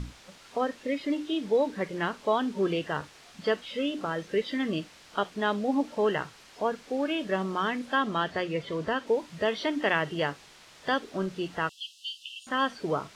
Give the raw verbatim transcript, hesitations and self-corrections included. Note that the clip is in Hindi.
और कृष्ण की वो घटना कौन भूलेगा जब श्री बालकृष्ण ने अपना मुंह खोला और पूरे ब्रह्मांड का माता यशोदा को दर्शन करा दिया, तब उनकी ताकत का एहसास हुआ।